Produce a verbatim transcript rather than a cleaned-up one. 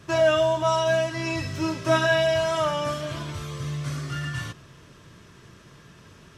お前に伝えよう。